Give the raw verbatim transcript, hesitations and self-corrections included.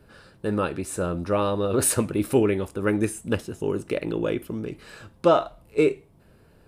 There might be some drama or somebody falling off the ring. This metaphor is getting away from me. But it